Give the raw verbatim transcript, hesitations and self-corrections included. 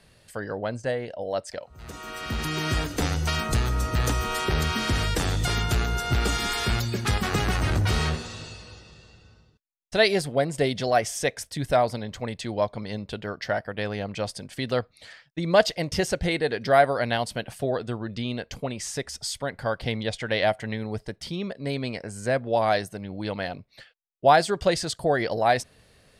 for your Wednesday. Let's go. Today is Wednesday, July sixth, two thousand twenty-two. Welcome into Dirt Tracker Daily. I'm Justin Fiedler. The much anticipated driver announcement for the Rudeen twenty-six sprint car came yesterday afternoon, with the team naming Zeb Wise the new wheelman. Wise replaces Corey Elias.